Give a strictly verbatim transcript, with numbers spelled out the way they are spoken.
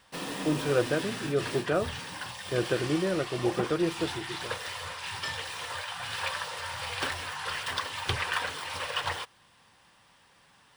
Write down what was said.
un secretari i els vocals que determina la convocatòria específica.